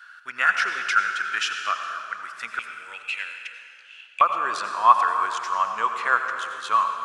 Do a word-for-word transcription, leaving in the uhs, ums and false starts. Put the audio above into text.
We naturally turn to Bishop Butler when we think of a world character. Butler is an author who has drawn no characters of his own.